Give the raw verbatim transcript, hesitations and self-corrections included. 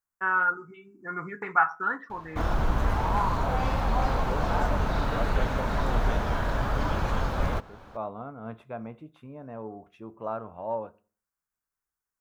Ah, no, Rio, no Rio tem bastante rodeio. Tô falando, antigamente tinha, né? O tio Claro Hall.